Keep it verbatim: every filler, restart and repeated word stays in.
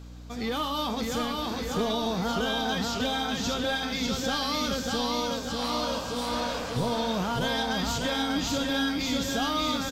یا حسین گوهر عشقم شده ایثار تو، گوهر عشقم شده ایثار